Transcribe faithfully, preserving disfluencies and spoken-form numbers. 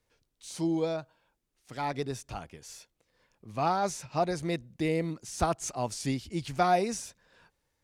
zur Frage des Tages. Was hat es mit dem Satz auf sich? Ich weiß,